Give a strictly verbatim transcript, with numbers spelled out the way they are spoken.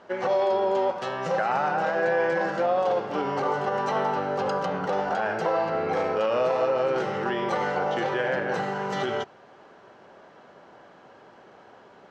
Rainbow skies are blue, and the dreams that you dare to